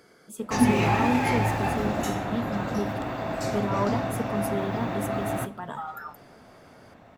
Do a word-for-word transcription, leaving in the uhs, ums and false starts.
Se consideraba una subespecie del pigmeo en África, pero ahora se considera especie separada.